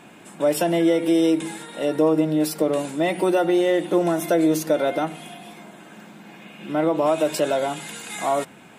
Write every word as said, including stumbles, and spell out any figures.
वैसा नहीं है कि दो दिन यूज करो। मैं खुद अभी ये टू मंथ्स तक यूज कर रहा था, मेरे को बहुत अच्छा लगा। और